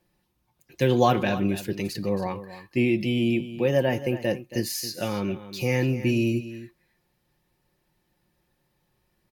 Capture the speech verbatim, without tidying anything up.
there's a lot of avenues for things to go wrong. The the way that I think that this um, can be